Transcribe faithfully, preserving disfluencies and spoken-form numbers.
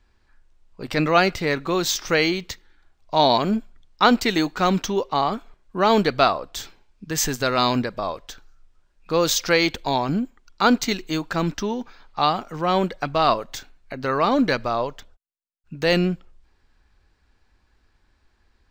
We can write here, go straight on until you come to a roundabout. This is the roundabout. Go straight on until you come to a roundabout. At the roundabout, then